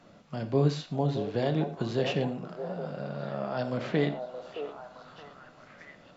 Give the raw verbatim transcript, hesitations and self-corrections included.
My most most valued possession uh I'm afraid